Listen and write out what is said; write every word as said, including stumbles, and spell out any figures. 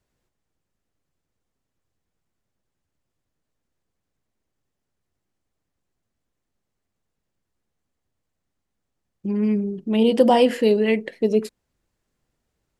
हम्म मेरी तो भाई फेवरेट फिजिक्स।